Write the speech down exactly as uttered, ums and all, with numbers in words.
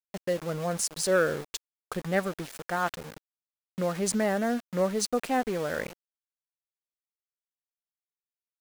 method, when once observed, could never be forgotten, nor his manner, nor his vocabulary.